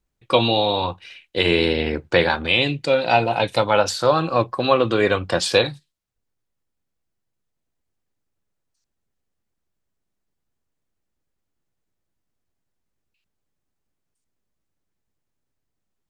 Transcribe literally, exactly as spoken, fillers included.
como eh, pegamento al, al caparazón o cómo lo tuvieron que hacer?